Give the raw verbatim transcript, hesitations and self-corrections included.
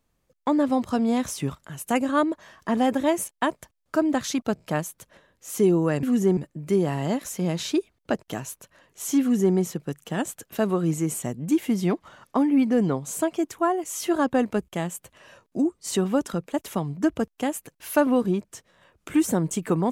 en avant-première sur Instagram à l'adresse arobase comdarchipodcast. C O M vous aimez D A R C H I podcast. Si vous aimez ce podcast, favorisez sa diffusion en lui donnant cinq étoiles sur Apple Podcast ou sur votre plateforme de podcast favorite, plus un petit commentaire.